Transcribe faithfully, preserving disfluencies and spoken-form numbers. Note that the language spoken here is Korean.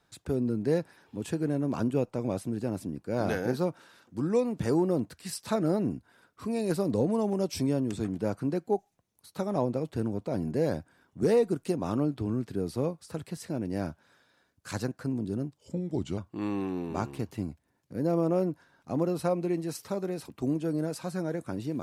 싶었는데 뭐 최근에는 안 좋았다고 말씀드리지 않았습니까? 네. 그래서 물론 배우는 특히 스타는 흥행에서 너무너무나 중요한 요소입니다. 근데 꼭 스타가 나온다고 되는 것도 아닌데 왜 그렇게 많은 돈을 들여서 스타를 캐스팅하느냐. 가장 큰 문제는 홍보죠. 음. 마케팅. 왜냐하면은 아무래도 사람들이 이제 스타들의 동정이나 사생활에 관심이